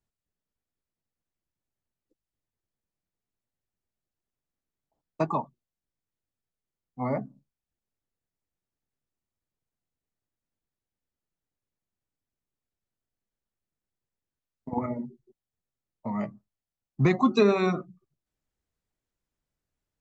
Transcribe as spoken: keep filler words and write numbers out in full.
D'accord. Ouais. Ouais. Ouais. Ben écoute, euh,